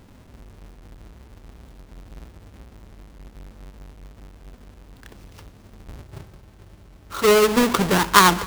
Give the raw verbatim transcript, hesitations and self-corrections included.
和 look 的 up